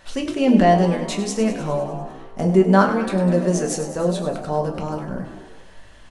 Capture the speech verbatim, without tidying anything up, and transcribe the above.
completely abandoned her Tuesday at home and did not return the visits of those who had called upon her.